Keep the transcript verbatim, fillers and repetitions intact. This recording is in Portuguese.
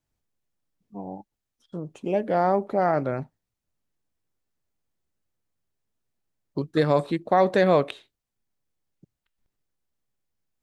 Nossa, que legal, cara. O T-Rock, qual o T-Rock?